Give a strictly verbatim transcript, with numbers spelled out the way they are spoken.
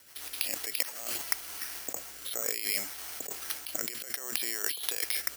Can't pick him up. So I ate him. Now get back over to your stick.